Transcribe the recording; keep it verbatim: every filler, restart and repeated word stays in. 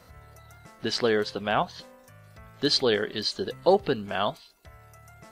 This layer is the mouth. This layer is the open mouth.